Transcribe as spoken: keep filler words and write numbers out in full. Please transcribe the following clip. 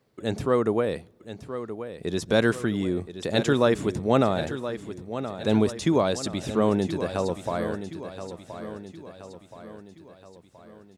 and throw it away. And throw it away. It is better for you to enter life with one eye than with two eyes to be thrown into the hell of fire.